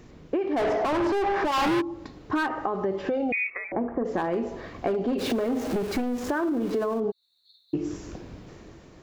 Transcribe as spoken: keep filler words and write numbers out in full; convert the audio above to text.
It has also formed part of the training and exercise engagements between some regional navies.